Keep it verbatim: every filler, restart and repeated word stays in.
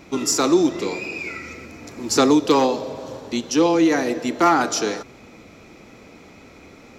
Un saluto, un saluto di gioia e di pace